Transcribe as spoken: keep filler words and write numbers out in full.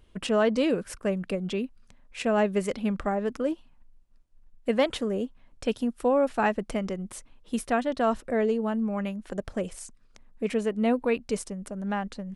"What shall I do?" exclaimed Genji. "Shall I visit him privately?" Eventually, taking four or five attendants, he started off early one morning for the place, which was at no great distance on the mountain.